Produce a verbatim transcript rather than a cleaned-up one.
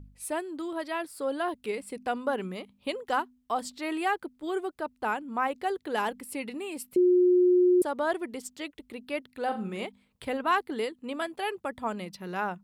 सन् दू हजार सोलह के सितम्बरमे हिनका ऑस्ट्रेलियाक पूर्व कप्तान माइकल क्लार्क सिडनी स्थित सबअर्व डिस्ट्रिक्ट क्रिकेट क्लबमे खेलबाक लेल निमन्त्रण पठौने छलाह।